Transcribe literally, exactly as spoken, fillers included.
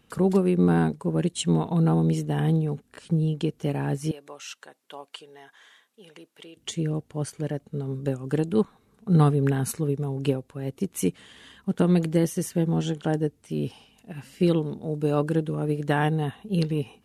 krugovima. Govorit ćemo o novom izdanju knjige Terazije Boška Tokina ili priči o posleratnom Beogradu, novim naslovima u geopoetici, o tome gde se sve može gledati film u Beogradu ovih dana ili